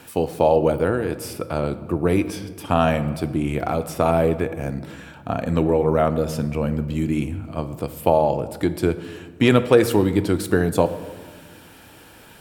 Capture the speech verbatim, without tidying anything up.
full fall weather. It's a great time to be outside and uh, in the world around us, enjoying the beauty of the fall. It's good to be in a place where we get to experience all